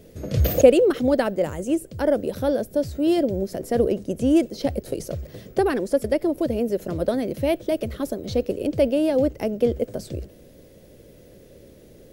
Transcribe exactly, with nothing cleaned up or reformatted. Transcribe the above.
كريم محمود عبد العزيز قرب يخلص تصوير مسلسله الجديد شقة فيصل. طبعا المسلسل ده كان المفروض هينزل في رمضان اللي فات، لكن حصل مشاكل انتاجيه واتأجل التصوير.